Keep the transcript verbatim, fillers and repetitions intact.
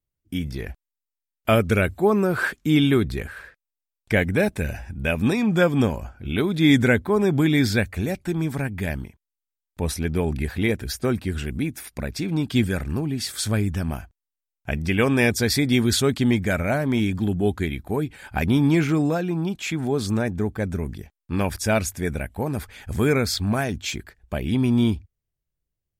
Иде. О драконах и людях. Когда-то, давным-давно, люди и драконы были заклятыми врагами. После долгих лет и стольких же битв противники вернулись в свои дома. Отделенные от соседей высокими горами и глубокой рекой, они не желали ничего знать друг о друге. Но в царстве драконов вырос мальчик по имени